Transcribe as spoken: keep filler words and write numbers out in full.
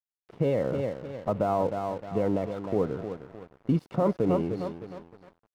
care about their next quarter. These companies